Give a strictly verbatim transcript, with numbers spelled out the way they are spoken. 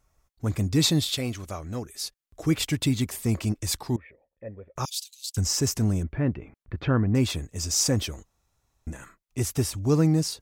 When conditions change without notice, quick strategic thinking is crucial. And with obstacles consistently impending, determination is essential in them. It's this willingness